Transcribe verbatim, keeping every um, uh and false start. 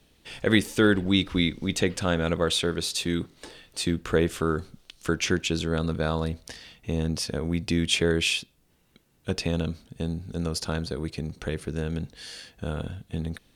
Every third week, we, we take time out of our service to to pray for, for churches around the valley, and uh, we do cherish Atana in, in those times that we can pray for them and uh, and